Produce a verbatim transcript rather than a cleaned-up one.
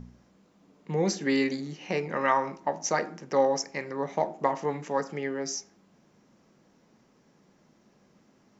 Most rarely hang around outside the doors and will hog bathroom for its mirrors.